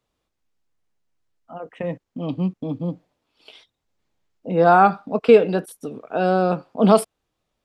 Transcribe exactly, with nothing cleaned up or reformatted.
Okay. Mhm, mhm. Ja, okay und jetzt, äh und hast